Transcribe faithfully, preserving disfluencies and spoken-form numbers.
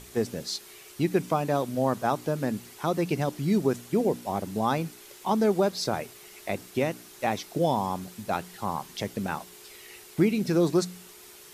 business. You can find out more about them and how they can help you with your bottom line on their website at get dash guam dot com. Check them out. Greeting to those listeners